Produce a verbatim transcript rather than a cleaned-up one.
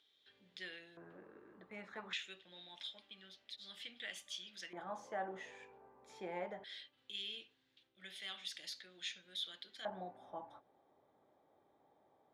de, de pénétrer vos cheveux pendant au moins trente minutes dans un film plastique. Vous allez rincer à l'eau tiède et le faire jusqu'à ce que vos cheveux soient totalement propres.